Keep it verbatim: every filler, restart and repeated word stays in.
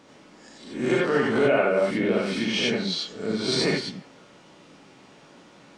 You get very good at it after you have a few shins. It's just safety.